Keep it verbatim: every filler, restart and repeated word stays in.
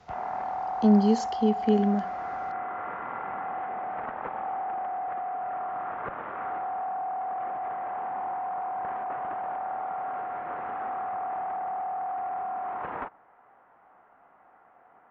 индийские фильмы